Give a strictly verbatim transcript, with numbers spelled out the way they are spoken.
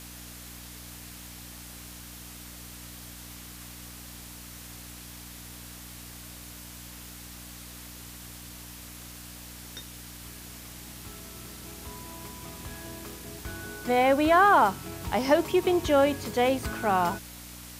There we are. I hope you've enjoyed today's craft.